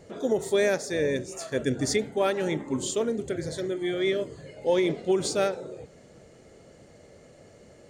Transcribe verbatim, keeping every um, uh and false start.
Como fue hace setenta y cinco años, impulsó la industrialización del Biobío, hoy impulsa